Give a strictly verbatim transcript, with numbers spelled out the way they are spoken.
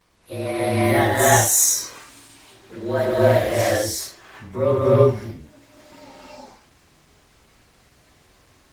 And that's what has broken